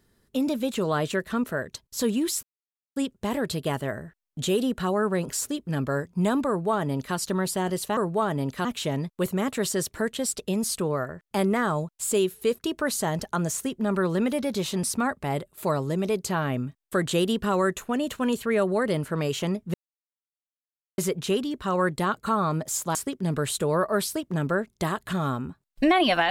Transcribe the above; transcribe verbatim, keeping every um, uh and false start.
Individualize your comfort so you sleep better together. J D Power ranks Sleep Number number one in customer satisfaction one in connection with mattresses purchased in-store. And now, save fifty percent on the Sleep Number Limited Edition Smart Bed for a limited time. For J D Power twenty twenty-three award information, visit j d power dot com slash sleep number store or sleep number dot com. Many of us